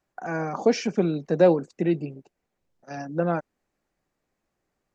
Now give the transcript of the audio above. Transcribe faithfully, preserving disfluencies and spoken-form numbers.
اخش في التداول في التريدينج، آه، اللي انا